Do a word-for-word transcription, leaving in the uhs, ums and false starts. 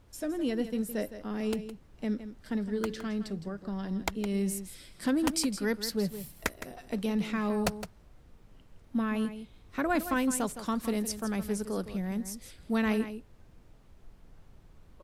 Some of the other things that I am kind of really trying to work on is coming to grips with, uh, again, how my, how do I find self-confidence for my physical appearance when I